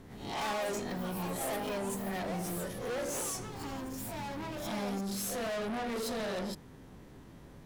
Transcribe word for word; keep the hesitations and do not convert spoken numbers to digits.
And I'm making the seconds, and that was with this. And so in order to